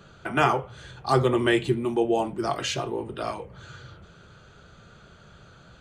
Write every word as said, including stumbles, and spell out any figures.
And now, I'm going to make him number one without a shadow of a doubt.